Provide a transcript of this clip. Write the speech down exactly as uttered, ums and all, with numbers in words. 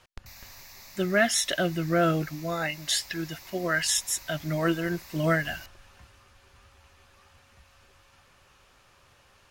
The rest of the road winds through the forests of northern Florida.